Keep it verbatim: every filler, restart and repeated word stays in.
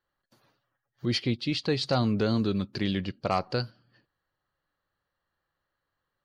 O skatista está andando no trilho de prata.